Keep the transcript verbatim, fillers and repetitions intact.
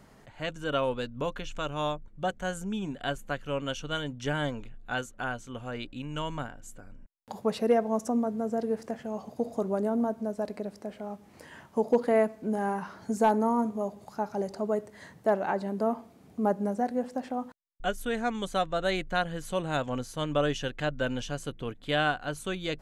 حفظ روابط با کشورها و تضمین از تکرار نشدن جنگ از اصلهای این نامه هستند. حقوق بشری افغانستان مد نظر گرفته شود، حقوق قربانیان مد نظر گرفته شود، حقوق زنان و حقوق اقلیت‌ها باید در اجندا مد نظر گرفته شود. از سوی هم مسوده طرح صلح افغانستان برای شرکت در نشست ترکیه از سوی یک